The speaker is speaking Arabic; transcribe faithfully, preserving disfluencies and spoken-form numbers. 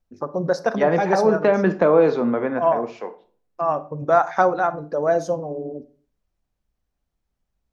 فكنت بستخدم يعني حاجه اسمها تحاول تعمل توازن ما بين الحياة اه والشغل. اه كنت بحاول اعمل توازن